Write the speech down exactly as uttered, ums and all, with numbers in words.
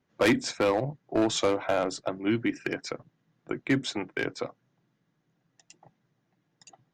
Batesville also has a movie theatre, the Gibson Theatre.